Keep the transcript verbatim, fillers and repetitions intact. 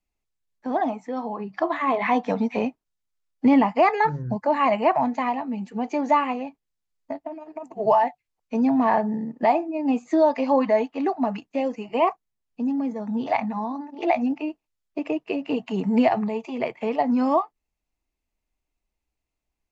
Tớ là ngày xưa hồi cấp hai là hay kiểu như thế. Nên là ghét lắm. Ừ. Hồi cấp hai là ghét bọn con trai lắm. Mình chúng nó trêu dai ấy. Nó, nó, nó, nó đùa ấy. Thế nhưng mà đấy, như ngày xưa cái hồi đấy, cái lúc mà bị trêu thì ghét. Thế nhưng bây giờ nghĩ lại nó, nghĩ lại những cái cái cái cái, cái kỷ niệm đấy thì lại thấy là nhớ.